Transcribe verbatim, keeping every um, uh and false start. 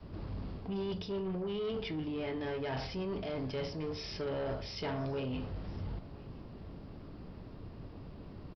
Wee Kim Wee, Juliana Yasin, and Jasmine Se Xiang Wei.